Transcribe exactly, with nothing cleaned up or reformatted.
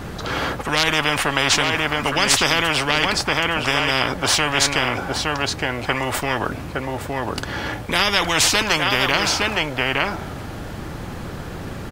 variety of information. Variety of information. But once the header is right, once the header is then right, uh, the service then, can uh, the service can can move forward. Can move forward. Now that we're sending now data, that we're sending data.